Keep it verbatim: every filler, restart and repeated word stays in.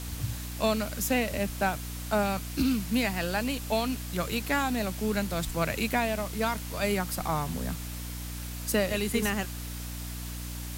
on se, että ö, miehelläni on jo ikää, meillä on kuudentoista vuoden ikäero, Jarkko ei jaksa aamuja. Se, Eli sinä her-